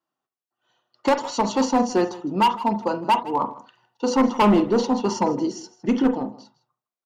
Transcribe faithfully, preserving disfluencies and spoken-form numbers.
quatre cent soixante-sept rue Marc-Antoine Baroin, soixante-trois mille deux cent soixante-dix Vic-le-Comte